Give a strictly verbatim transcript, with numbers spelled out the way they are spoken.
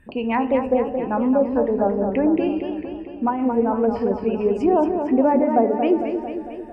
Looking at is the numbers for two thousand twenty minus the numbers for the previous year divided by the base